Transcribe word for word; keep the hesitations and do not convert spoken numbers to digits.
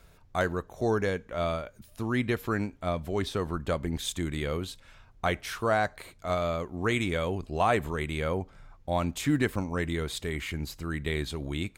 I record at uh, three different uh, voiceover dubbing studios. I track uh, radio, live radio, on two different radio stations three days a week.